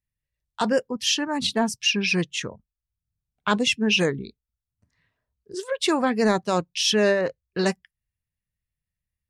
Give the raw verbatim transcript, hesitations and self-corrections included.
aby utrzymać nas przy życiu, abyśmy żyli. Zwróćcie uwagę na to, czy